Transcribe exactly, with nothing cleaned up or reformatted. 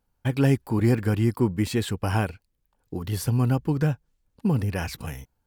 ग्राहकलाई कुरियर गरिएको विशेष उपहार उनीसम्म नपुग्दा म निराश भएँ।